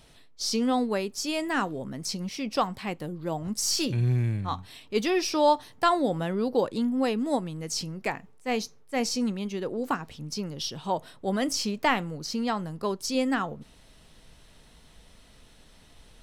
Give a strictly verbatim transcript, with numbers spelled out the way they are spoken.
形容为接纳我们情绪状态的容器、嗯啊、也就是说当我们如果因为莫名的情感在在心里面觉得无法平静的时候，我们期待母亲要能够接纳我们